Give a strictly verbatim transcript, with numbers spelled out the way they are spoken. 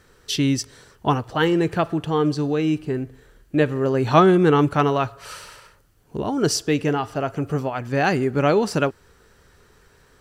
She's on a plane a couple times a week and never really home. And I'm kind of like, well, I want to speak enough that I can provide value, but I also don't.